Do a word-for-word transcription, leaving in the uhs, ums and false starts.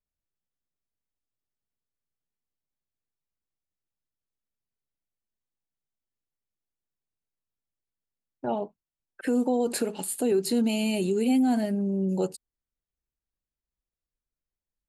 야, 그거 들어봤어? 요즘에 유행하는 것